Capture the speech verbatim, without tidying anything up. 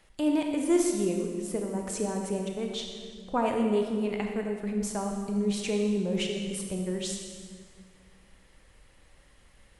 "And is this you?" said Alexey Alexandrovitch, quietly making an effort over himself and restraining the motion of his fingers.